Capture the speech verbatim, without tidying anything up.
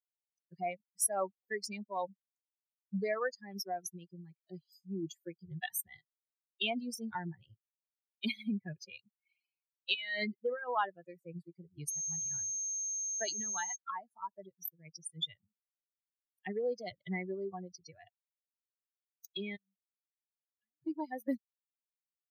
Okay. So for example, there were times where I was making like a huge freaking investment and using our money in coaching. And there were a lot of other things we could have used that money on. But you know what? I thought that it was the right decision. I really did. And I really wanted to do it. And I think my husband